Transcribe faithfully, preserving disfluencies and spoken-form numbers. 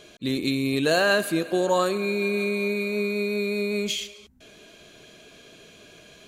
لإيلاف قريش